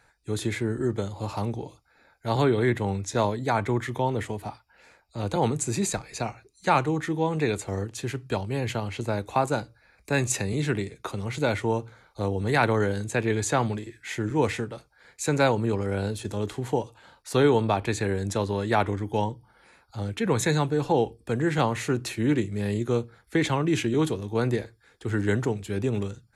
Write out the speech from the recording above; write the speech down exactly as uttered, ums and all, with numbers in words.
尤其是日本和韩国，然后有一种叫亚洲之光的说法。呃，但我们仔细想一下，亚洲之光这个词儿其实表面上是在夸赞，但潜意识里可能是在说，呃，我们亚洲人在这个项目里是弱势的，现在我们有了人取得了突破，所以我们把这些人叫做亚洲之光。呃，这种现象背后本质上是体育里面一个非常历史悠久的观点，就是人种决定论。